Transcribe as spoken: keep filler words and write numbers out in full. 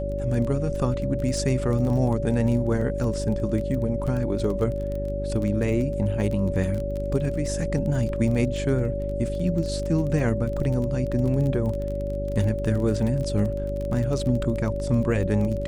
and my brother thought he would be safer on the moor than anywhere else until the hue and cry was over, so we lay in hiding there. But every second night we made sure if he was still there by putting a light in the window, and if there was an answer, my husband took out some bread and meat